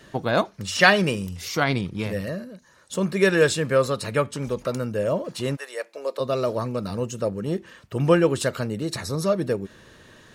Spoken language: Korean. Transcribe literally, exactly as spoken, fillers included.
볼까요? Shiny. Shiny. 예. 네. 손뜨개를 열심히 배워서 자격증도 땄는데요. 지인들이 예쁜 거 떠달라고 한 거 나눠주다 보니 돈 벌려고 시작한 일이 자선사업이 되고